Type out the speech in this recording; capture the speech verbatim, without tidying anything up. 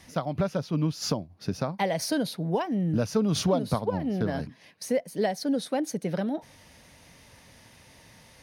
Ça remplace la Sonos cent, c'est ça ? À la Sonos One. La Sonos One, Sonos pardon, One. C'est vrai. C'est, la Sonos One, c'était vraiment